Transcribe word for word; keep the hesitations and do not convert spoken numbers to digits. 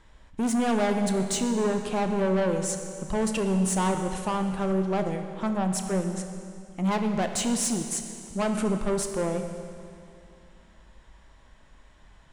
These mail wagons were two-wheel cabriolets, upholstered inside with fawn-colored leather, hung on springs, and having but two seats, one for the postboy